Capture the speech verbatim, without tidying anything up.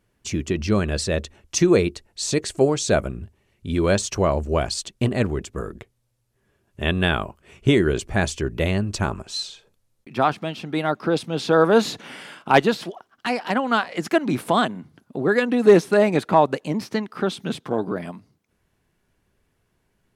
you to join us at two eight six four seven U S twelve West in Edwardsburg. And now, here is Pastor Dan Thomas. Josh mentioned being our Christmas service. I just, I, I don't know, it's going to be fun. We're going to do this thing. It's called the Instant Christmas Program.